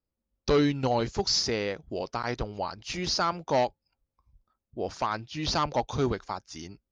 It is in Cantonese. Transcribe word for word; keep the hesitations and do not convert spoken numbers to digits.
對內輻射和帶動環珠三角和泛珠三角區域發展